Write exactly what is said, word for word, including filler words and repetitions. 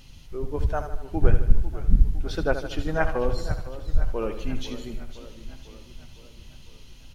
به او گفتم خوبه. دوست دست چیزی نخواست؟ خوراکی چیزی؟